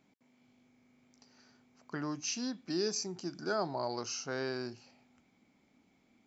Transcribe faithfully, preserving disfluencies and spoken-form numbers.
включи песенки для малышей